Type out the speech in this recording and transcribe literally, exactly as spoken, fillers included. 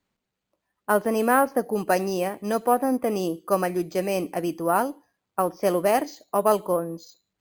Els animals de companyia no poden tenir com a allotjament habitual els celoberts o balcons.